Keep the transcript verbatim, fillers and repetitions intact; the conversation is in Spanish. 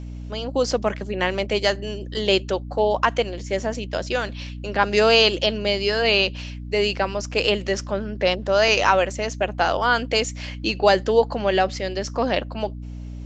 muy injusto porque finalmente ella le tocó atenerse a esa situación. En cambio, él, en medio de, de, digamos que el descontento de haberse despertado antes, igual tuvo como la opción de escoger como